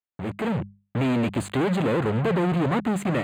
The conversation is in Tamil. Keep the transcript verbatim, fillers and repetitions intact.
விக்ரம், நீ இன்னைக்கு ஸ்டேஜ்ல ரொம்ப தைரியமா பேசின.